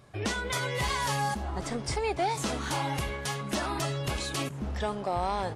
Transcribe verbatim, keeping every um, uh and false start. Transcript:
아, 참 틈이 돼? 그런 건